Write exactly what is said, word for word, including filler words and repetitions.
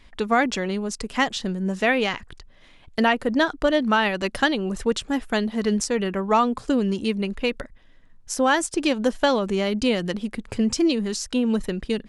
of our journey was to catch him in the very act, and I could not but admire the cunning with which my friend had inserted a wrong clue in the evening paper, so as to give the fellow the idea that he could continue his scheme with impunity.